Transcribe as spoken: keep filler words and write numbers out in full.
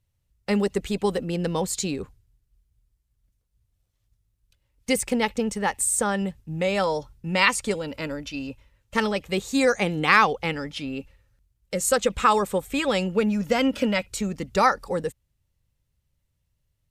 and with the people that mean the most to you. Disconnecting to that sun, male, masculine energy, kind of like the here and now energy, is such a powerful feeling when you then connect to the dark or the